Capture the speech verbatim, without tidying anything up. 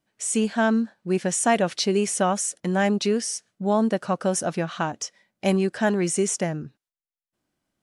See ham, with a side of chili sauce and lime juice, warm the cockles of your heart, and you can't resist them.